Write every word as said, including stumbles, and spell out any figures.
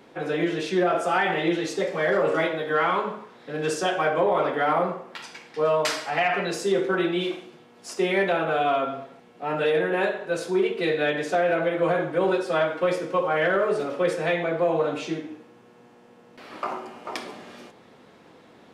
Because I usually shoot outside and I usually stick my arrows right in the ground and then just set my bow on the ground. Well, I happened to see a pretty neat stand on uh, on the internet this week, and I decided I'm going to go ahead and build it so I have a place to put my arrows and a place to hang my bow when I'm shooting.